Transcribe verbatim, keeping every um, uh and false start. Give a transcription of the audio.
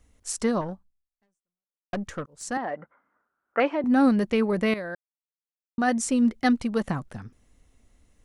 Still, as the Mud Turtle said, they had known that they were there. Mud seemed empty without them.